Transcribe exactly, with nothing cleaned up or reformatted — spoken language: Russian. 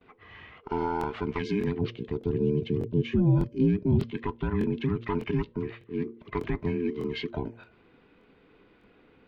А фантазийные мушки, которые не имитируют ничего, и мушки, которые имитируют конкретных, конкретные виды насекомых.